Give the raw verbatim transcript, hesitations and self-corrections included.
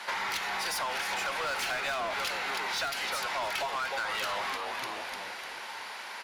是从全部的材料下去之后，包含奶油。